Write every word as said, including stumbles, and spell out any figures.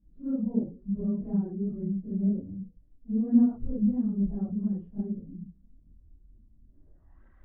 Revolt broke out in Greece and Italy, and were not put down without much fighting.